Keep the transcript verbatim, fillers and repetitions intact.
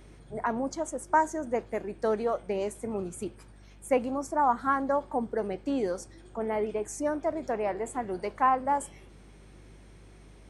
a muchos espacios del territorio de este municipio. Seguimos trabajando comprometidos con la Dirección Territorial de Salud de Caldas